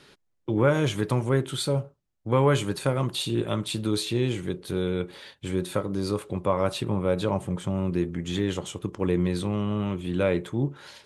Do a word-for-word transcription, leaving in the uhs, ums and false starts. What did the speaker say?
Ouais, je vais t'envoyer tout ça. Ouais, ouais, je vais te faire un petit, un petit dossier. Je vais te, je vais te faire des offres comparatives, on va dire, en fonction des budgets, genre surtout pour les maisons, villas et tout.